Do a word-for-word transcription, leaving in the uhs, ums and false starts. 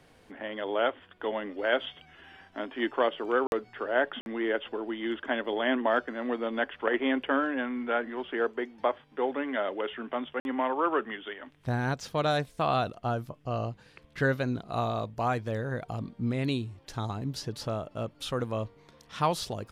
hang a left going west until you cross the railroad tracks, and we that's where we use kind of a landmark, and then we're the next right-hand turn, and uh, you'll see our big buff building, uh, Western Pennsylvania Model Railroad Museum. That's what I thought. I've uh, driven uh, by there um, many times. It's a, a sort of a house-like